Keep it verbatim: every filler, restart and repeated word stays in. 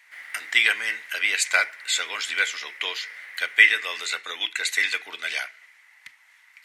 Antigament havia estat, segons diversos autors, capella del desaparegut castell de Cornellà.